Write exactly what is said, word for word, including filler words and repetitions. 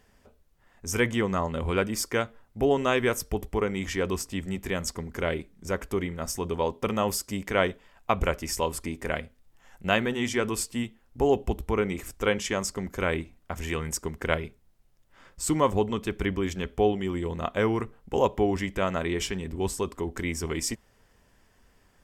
Z regionálneho hľadiska bolo najviac podporených žiadostí v Nitrianskom kraji, za ktorým nasledoval Trnavský kraj a Bratislavský kraj. Najmenej žiadostí bolo podporených v Trenčianskom kraji a v Žilinskom kraji. Suma v hodnote približne pol milióna eur bola použitá na riešenie dôsledkov krízovej situácie.